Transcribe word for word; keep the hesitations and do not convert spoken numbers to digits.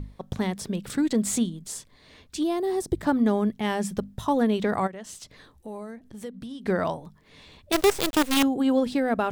plants make fruit and seeds, Deanna has become known as the pollinator artist or the bee girl. In this interview, we will hear about